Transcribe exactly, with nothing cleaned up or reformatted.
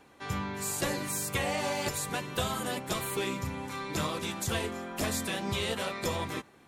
Selskabsmadonna går fri, når de tre kastanjetter går med